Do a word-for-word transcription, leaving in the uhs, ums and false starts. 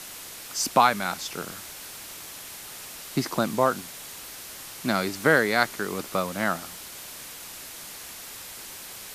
Spy Master. He's Clint Barton. No, he's very accurate with bow and arrow.